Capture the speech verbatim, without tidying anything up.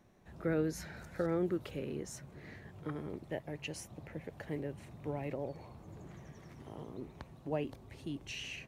grows her own bouquets um, that are just the perfect kind of bridal um, white peach